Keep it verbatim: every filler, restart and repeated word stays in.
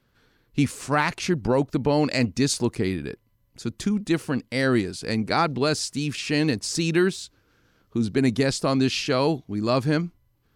He fractured, broke the bone, and dislocated it. So two different areas. And God bless Steve Shin at Cedars, who's been a guest on this show. We love him.